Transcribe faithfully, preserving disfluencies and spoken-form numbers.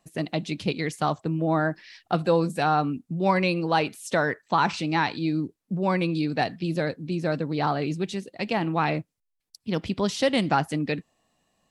and educate yourself, the more of those um, warning lights start flashing at you, warning you that these are, these are the realities, which is again, why, you know, people should invest in good